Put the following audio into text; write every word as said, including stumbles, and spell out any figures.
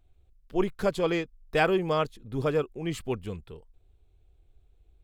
পরীক্ষা চলে তেরোই মার্চ, দুহাজার উনিশ পর্যন্ত